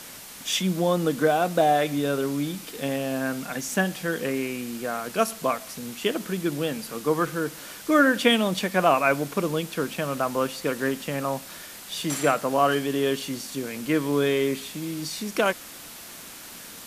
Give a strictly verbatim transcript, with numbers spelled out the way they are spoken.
She won the grab bag the other week, and I sent her a uh, Gust Box, and she had a pretty good win. So go over to her, go over to her channel and check it out. I will put a link to her channel down below. She's got a great channel. She's got the lottery videos. She's doing giveaways. She's she's got